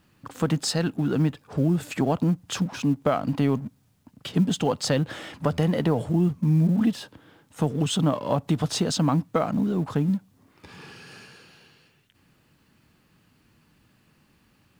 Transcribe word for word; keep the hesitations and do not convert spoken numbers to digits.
få det tal ud af mit hoved. fjorten tusind børn, det er jo et kæmpestort tal. Hvordan er det overhovedet muligt for russerne at deportere så mange børn ud af Ukraine?